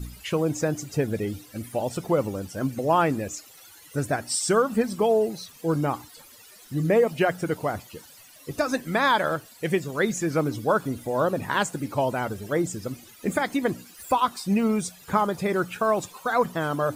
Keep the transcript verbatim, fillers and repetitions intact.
Racial insensitivity and false equivalence and blindness, does that serve his goals or not? You may object to the question. It doesn't matter if his racism is working for him. It has to be called out as racism. In fact, even Fox News commentator Charles Krauthammer